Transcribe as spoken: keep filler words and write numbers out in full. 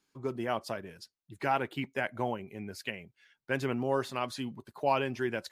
good the outside is. You've got to keep that going in this game. Benjamin Morrison, obviously with the quad injury, that's